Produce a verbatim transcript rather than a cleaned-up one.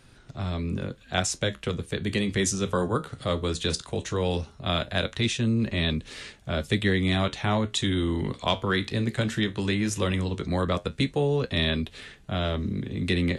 um, aspect or the beginning phases of our work uh, was just cultural uh, adaptation and uh, figuring out how to operate in the country of Belize, learning a little bit more about the people and um, getting